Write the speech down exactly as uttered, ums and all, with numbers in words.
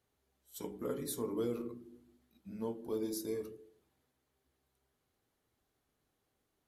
soplar y sorber . no puede ser .